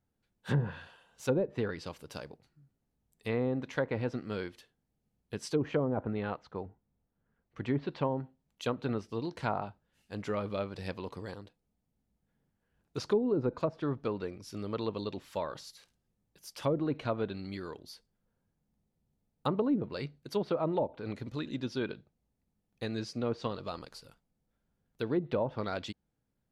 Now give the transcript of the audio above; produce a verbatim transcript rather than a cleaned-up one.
So that theory's off the table. And the tracker hasn't moved. It's still showing up in the art school. Producer Tom jumped in his little car and drove over to have a look around. The school is a cluster of buildings in the middle of a little forest. It's totally covered in murals. Unbelievably, it's also unlocked and completely deserted. And there's no sign of Armixer. The red dot on our G